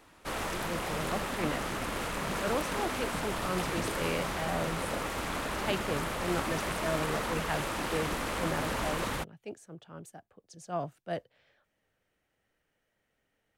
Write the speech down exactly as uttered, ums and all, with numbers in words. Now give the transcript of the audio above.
Making love through it. But also I think sometimes we see it as taking and not necessarily what we have to give in that occasion. I think sometimes that puts us off. But